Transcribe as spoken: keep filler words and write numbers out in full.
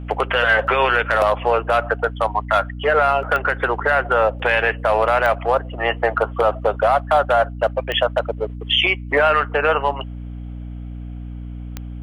făcute găurile care au fost date pentru a monta schela. Încă se lucrează pe restaurarea porții, nu este încă gata, dar se apropie și asta către sfârșit. Iar ulterior vom